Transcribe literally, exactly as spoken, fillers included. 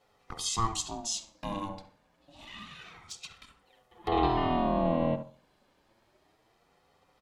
of substance and